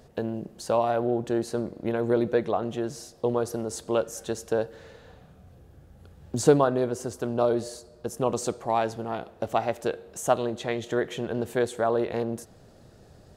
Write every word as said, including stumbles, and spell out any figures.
And so I will do some, you know, really big lunges, almost in the splits, just to, so my nervous system knows it's not a surprise when I, if I have to suddenly change direction in the first rally. And